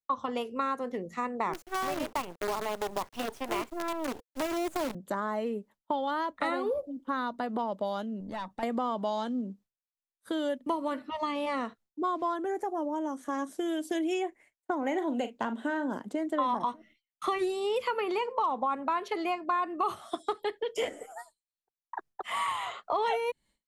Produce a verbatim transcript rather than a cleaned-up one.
เขาเล็กมากจนถึงขั้นแบบไม่ได้แต่งตัวอะไรบ่งบอกเพศใช่ไหมใช่ไม่ได้สนใจเพราะว่าประเด็นคือพาไปบ่อบอลอยากไปบ่อบอลคือบ่อบอลคืออะไรอ่ะบ่อบอลไม่รู้จักบ่อบอลหรอคะคือคือที่ของเล่นของเด็กตามห้างอ่ะเช่นจะเป็นแบบเฮ้ยทำไมเรียกบ่อบอลบ้านฉันเรียกบ้านบอลโอ้ย